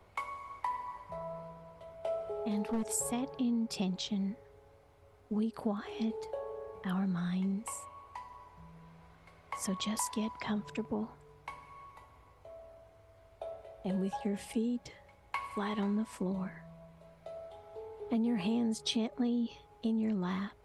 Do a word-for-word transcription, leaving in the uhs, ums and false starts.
And with set intention, we quiet our minds. So just get comfortable. And with your feet flat on the floor and your hands gently in your lap,